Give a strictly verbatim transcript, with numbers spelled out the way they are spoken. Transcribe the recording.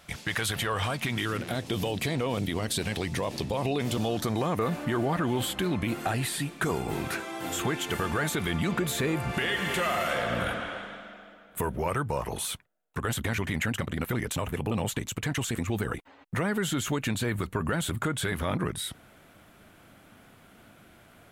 Because if you're hiking near an active volcano and you accidentally drop the bottle into molten lava, your water will still be icy cold. Switch to Progressive and you could save big time. For water bottles. Progressive Casualty Insurance Company and affiliates, not available in all states. Potential savings will vary. Drivers who switch and save with Progressive could save hundreds.